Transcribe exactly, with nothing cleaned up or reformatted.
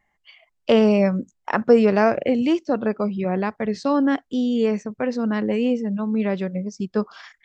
eh, ah, pidió la, el listo, recogió a la persona y esa persona le dice, no, mira, yo necesito